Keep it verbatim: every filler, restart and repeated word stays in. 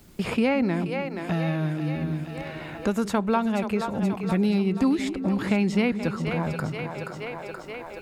Hygiëne. Hygiëne. Uh, dat het zo belangrijk is om, wanneer je doucht, om geen zeep te gebruiken.